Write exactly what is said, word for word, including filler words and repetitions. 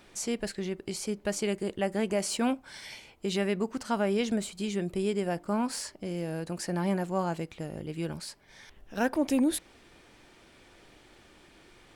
C'est parce que j'ai essayé de passer l'agré- l'agrégation et j'avais beaucoup travaillé. Je me suis dit, je vais me payer des vacances et euh, donc ça n'a rien à voir avec le, les violences. Racontez-nous.